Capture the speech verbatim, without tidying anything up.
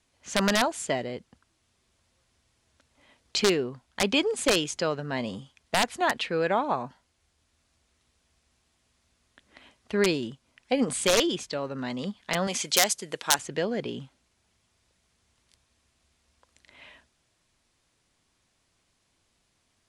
Someone else said it. Two, I didn't say he stole the money. That's not true at all. Three, I didn't say he stole the money. I only suggested the possibility.